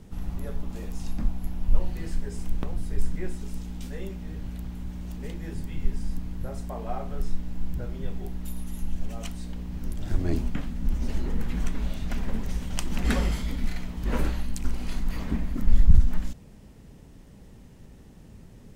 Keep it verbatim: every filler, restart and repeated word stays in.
e a prudência. Não, te esqueça, não se esqueças, nem, de, nem desvies das palavras da minha boca. Palavra do Senhor. Amém.